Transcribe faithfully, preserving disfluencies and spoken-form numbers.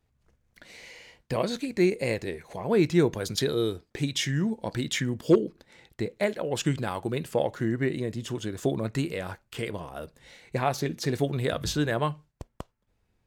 Der er også sket det, at Huawei de har jo præsenteret P tyve og P tyve Pro. Det alt overskyggende argument for at købe en af de to telefoner, det er kameraet. Jeg har selv telefonen her ved siden af mig.